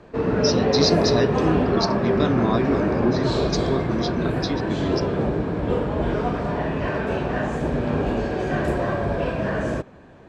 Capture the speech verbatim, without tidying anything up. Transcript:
Seit diesem Zeitpunkt ist Iban Mayo im Profiboxsport nicht mehr aktiv gewesen.